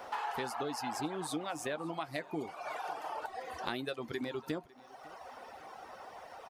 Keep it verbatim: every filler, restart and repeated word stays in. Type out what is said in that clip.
Fez dois vizinhos, um a zero no Marreco. Ainda no primeiro tempo.